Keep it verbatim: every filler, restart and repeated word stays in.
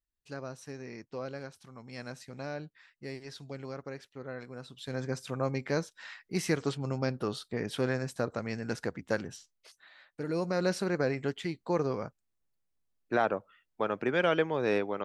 la base de toda la gastronomía nacional y ahí es un buen lugar para explorar algunas opciones gastronómicas y ciertos monumentos que suelen estar también en las capitales. Pero luego me hablas sobre Bariloche y Córdoba. Claro. Bueno, primero hablemos de Buenos